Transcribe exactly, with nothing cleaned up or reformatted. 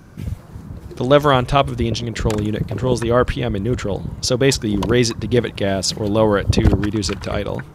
The lever on top of the engine control unit controls the R P M in neutral, so basically you raise it to give it gas or lower it to reduce it to idle.